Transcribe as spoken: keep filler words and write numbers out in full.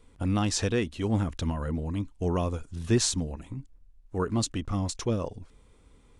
A nice headache you'll have tomorrow morning, or rather this morning, for it must be past twelve.